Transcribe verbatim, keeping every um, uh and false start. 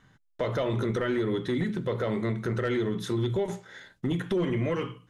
пока он контролирует элиты, пока он контролирует силовиков, никто не может